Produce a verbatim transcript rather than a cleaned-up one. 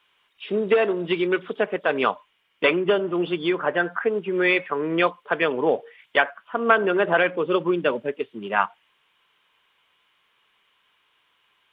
중대한 움직임을 포착했다며 냉전 종식 이후 가장 큰 규모의 병력 파병으로 약 삼만 명에 달할 것으로 보인다고 밝혔습니다.